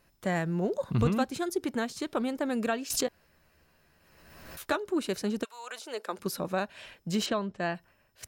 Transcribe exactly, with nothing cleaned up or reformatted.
temu, mhm. bo dwa tysiące piętnaście, pamiętam jak graliście w kampusie, w sensie to były urodziny kampusowe, dziesiąte w